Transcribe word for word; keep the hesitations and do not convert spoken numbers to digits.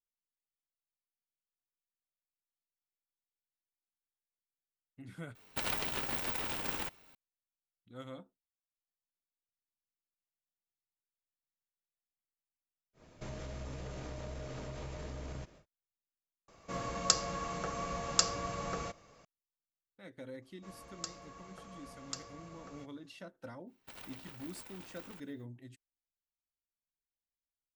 Aham. É, cara, é que eles também, é como eu te disse, é uma, uma- um rolê teatral e que busca o teatro grego. É